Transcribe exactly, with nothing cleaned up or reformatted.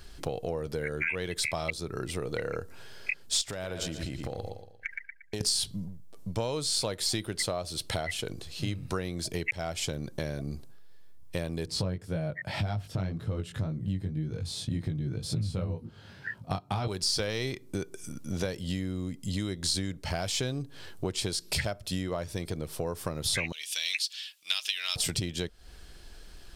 or their great expositors or their strategy people. It's Bo's like secret sauce is passion. He brings a passion, and and it's like that halftime coach con you can do this, you can do this. And so uh, I would say th that you you exude passion, which has kept you, I think, in the forefront of so many things. Not that you're not strategic.